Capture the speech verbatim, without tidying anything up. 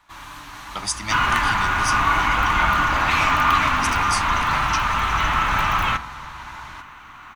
La vestimenta del jinete se encuentra reglamentada en la doctrina castrense del gaucho.